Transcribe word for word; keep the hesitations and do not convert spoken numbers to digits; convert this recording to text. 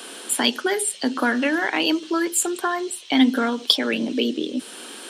Cyclist, a gardener I employed sometimes, and a girl carrying a baby.